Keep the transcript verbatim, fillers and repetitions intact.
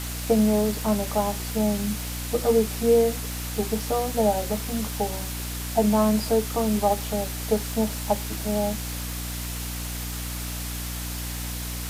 Fingers on a glass ring will always hear the whistle they are looking for. A non-circling vulture still sniffs at the air.